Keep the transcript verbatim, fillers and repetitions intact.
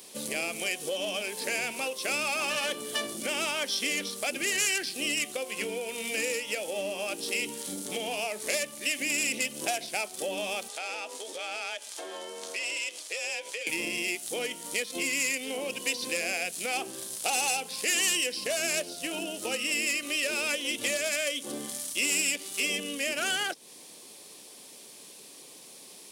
Вся мы дольше молчать, наших сподвижников юные очи, может ли видеть эшафота пугать? В битве великой не скинут бесследно павшие шестью во имя идей, их имена